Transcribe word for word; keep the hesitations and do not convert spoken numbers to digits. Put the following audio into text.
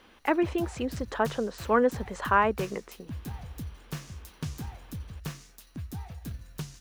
Everything seems to touch on the soreness of his high dignity.